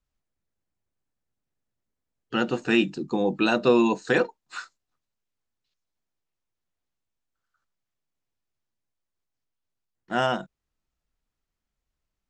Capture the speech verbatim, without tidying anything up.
Plato feito, como plato feo. Ah,